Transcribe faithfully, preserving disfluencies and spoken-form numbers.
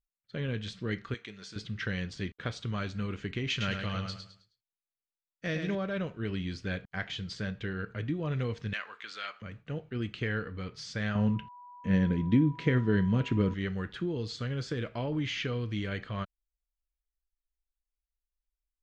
So I'm going to just right click in the system tray and say customize notification icons. icons. And you know what? I don't really use that action center. I do want to know if the network is up. I don't really care about sound, and I do care very much about VMware Tools. So I'm going to say to always show the icon